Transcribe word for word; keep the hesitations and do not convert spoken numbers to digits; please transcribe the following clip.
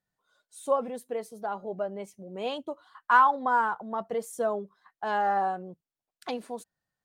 sobre os preços da arroba nesse momento. Há uma, uma pressão uh, em função